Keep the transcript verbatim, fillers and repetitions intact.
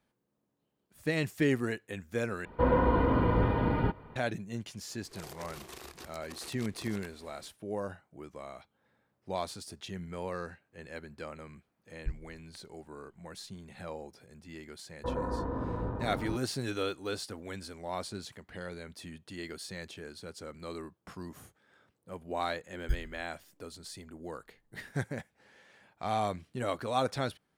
fan favorite and veteran, had an inconsistent run. Uh, he's two and two in his last four, with uh, losses to Jim Miller and Evan Dunham, and wins over Marcin Held and Diego Sanchez. Now, if you listen to the list of wins and losses and compare them to Diego Sanchez, that's another proof of why M M A math doesn't seem to work. um, you know, a lot of times